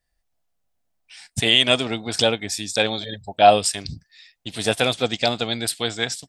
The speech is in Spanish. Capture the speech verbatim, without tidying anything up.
Sí, no te preocupes, claro que sí, estaremos bien enfocados en, y pues ya estaremos platicando también después de esto